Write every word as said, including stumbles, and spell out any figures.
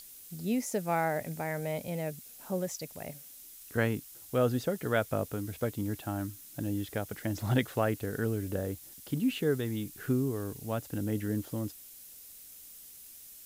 use of our environment in a holistic way. Great. Well, as we start to wrap up and respecting your time, I know you just got off a transatlantic flight earlier today. Can you share maybe who or what's been a major influence?